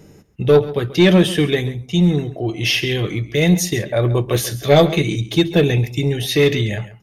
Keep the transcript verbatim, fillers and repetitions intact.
Daug patyrusių lenktynininkų išėjo į pensiją arba pasitraukė į kitą lenktynių seriją.